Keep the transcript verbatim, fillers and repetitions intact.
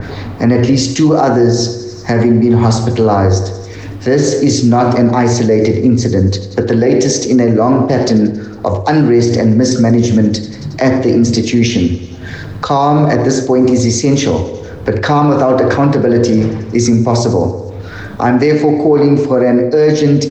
and at least two others having been hospitalized. This is not an isolated incident, but the latest in a long pattern of unrest and mismanagement at the institution. Calm at this point is essential, but calm without accountability is impossible. I'm therefore calling for an urgent